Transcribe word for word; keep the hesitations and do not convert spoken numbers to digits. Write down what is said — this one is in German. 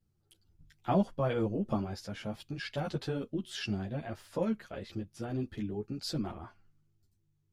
Auch bei Europameisterschaften startete Utzschneider erfolgreich mit seinen Piloten Zimmerer.